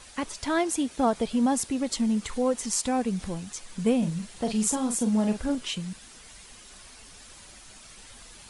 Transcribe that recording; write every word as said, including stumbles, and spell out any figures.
At times he thought that he must be returning towards his starting point, then that he saw someone approaching.